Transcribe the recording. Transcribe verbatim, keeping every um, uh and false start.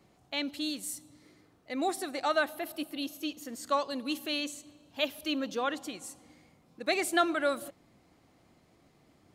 M Ps. In most of the other fifty-three seats in Scotland, we face hefty majorities. The biggest number of